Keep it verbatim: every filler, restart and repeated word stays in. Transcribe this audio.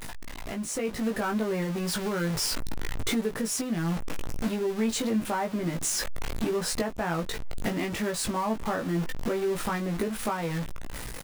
and say to the gondolier these words, "To the casino. You will reach it in five minutes. You will step out and enter a small apartment where you will find a good fire.